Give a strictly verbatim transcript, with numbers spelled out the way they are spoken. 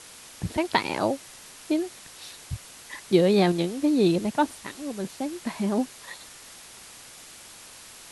sáng tạo, dựa vào những cái gì đã có sẵn rồi mình sáng tạo.